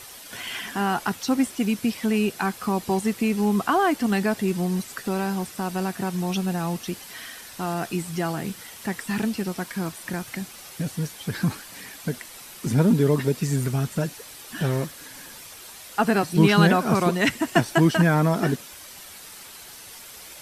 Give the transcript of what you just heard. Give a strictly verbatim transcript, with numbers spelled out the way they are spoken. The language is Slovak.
A čo by ste vypichli ako pozitívum, ale aj to negatívum, z ktorého sa veľakrát môžeme naučiť uh, ísť ďalej? Tak zhrňte to tak v skratke. Ja si myslím, že tak zhrňte rok dvetisícdvadsať. Uh, a teraz slušne, nie len o korone. A slušne áno, ale